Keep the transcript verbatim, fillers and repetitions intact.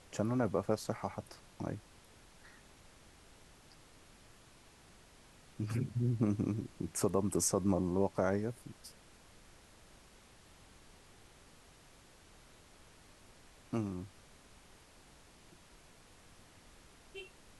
عشان انا يبقى فيها الصحة حتى. ايوه. اتصدمت الصدمة الواقعية. مم.